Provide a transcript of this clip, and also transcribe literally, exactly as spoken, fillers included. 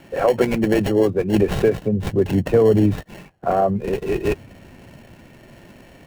helping individuals that need assistance with utilities. Um, it, it,